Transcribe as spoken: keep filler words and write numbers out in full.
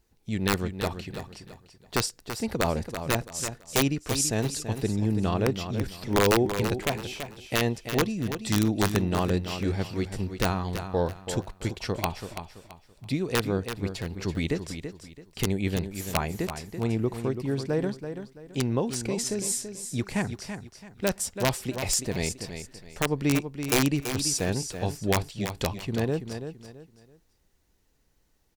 you never you document. Never document. Just, just think about it. That's eighty percent of the new knowledge you throw in the trash. And what do you do with the knowledge you have written down or took picture of? Do you ever return to read it? Can you even find it when you look for it years later? In most cases, you can't. Let's roughly estimate. Probably eighty percent of what you documented